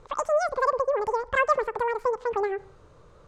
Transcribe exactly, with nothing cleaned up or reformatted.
for eighteen years because I didn't think you wanted to hear it, but I'll give myself the door to say it frankly now.